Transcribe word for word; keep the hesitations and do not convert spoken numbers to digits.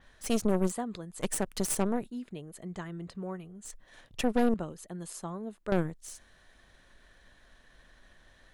sees no resemblance except to summer evenings and diamond mornings, to rainbows and the song of birds.